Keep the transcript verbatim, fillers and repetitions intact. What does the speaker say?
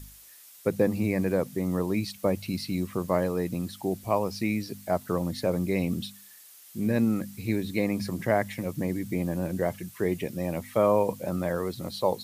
but then he ended up being released by T C U for violating school policies after only seven games. And then he was gaining some traction of maybe being an undrafted free agent in the N F L, and there was an assault